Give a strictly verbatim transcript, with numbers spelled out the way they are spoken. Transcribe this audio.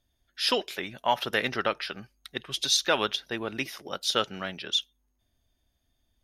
Shortly after their introduction, it was discovered they were lethal at certain ranges.